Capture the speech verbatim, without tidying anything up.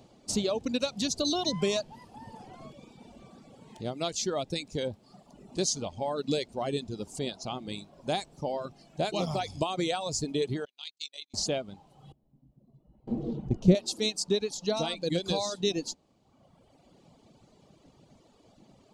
He opened it up just a little bit. Yeah, I'm not sure. I think uh, this is a hard lick right into the fence. I mean, that car, that wow. looked like Bobby Allison did here in nineteen eighty-seven. The catch fence did its job, Thank and goodness. the car did its